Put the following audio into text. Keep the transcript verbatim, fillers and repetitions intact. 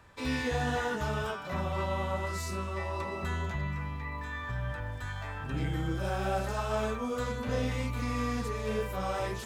be an apostle, knew that I would make it if I